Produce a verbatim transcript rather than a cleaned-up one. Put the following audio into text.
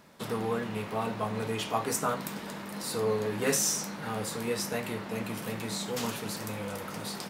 the world, Nepal, Bangladesh, Pakistan. So yes, uh, so yes, thank you, thank you, thank you so much for sending your love across.